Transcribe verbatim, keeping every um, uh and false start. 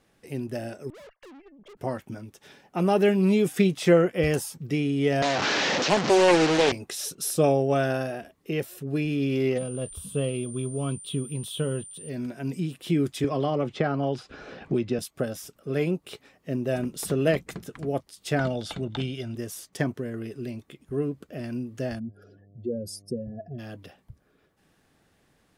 in the department. Another new feature is the uh, temporary links. So uh, if we, uh, let's say we want to insert in an E Q to a lot of channels, we just press link and then select what channels will be in this temporary link group, and then just uh, add